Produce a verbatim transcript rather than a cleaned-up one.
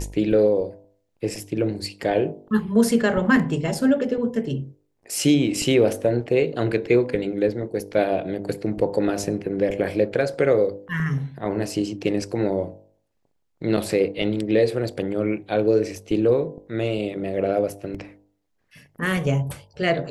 estilo, ese estilo musical. Más música romántica, eso es lo que te gusta a ti. Sí, sí, bastante, aunque te digo que en inglés me cuesta, me cuesta un poco más entender las letras, pero Ah, aún así si tienes como, no sé, en inglés o en español algo de ese estilo, me, me agrada bastante. ah, ya, claro.